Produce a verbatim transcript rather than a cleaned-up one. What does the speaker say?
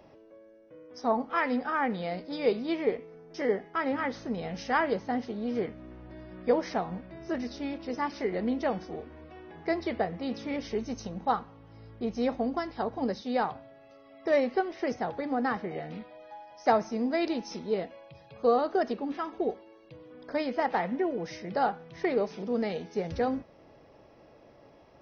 从二零二二年一月一日至二零二四年十二月三十一日，由省、自治区、直辖市人民政府根据本地区实际情况以及宏观调控的需要，对增税小规模纳税人、小型微利企业和个体工商户，可以在百分之五十的税额幅度内减征